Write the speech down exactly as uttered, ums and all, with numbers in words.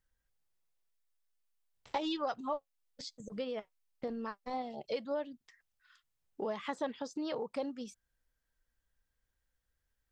ايوه، ما هو مش زوجية. كان معاه ادوارد وحسن حسني، وكان بي